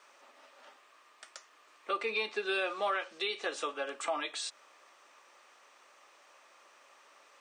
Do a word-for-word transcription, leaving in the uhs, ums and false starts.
Looking into the more details of the electronics,